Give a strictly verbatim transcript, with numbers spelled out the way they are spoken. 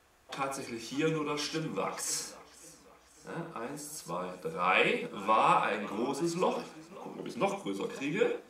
tatsächlich hier nur das Stimmwachs. Ja, eins, zwei, drei war ein großes Loch. Gucken, ob ich es noch größer kriege.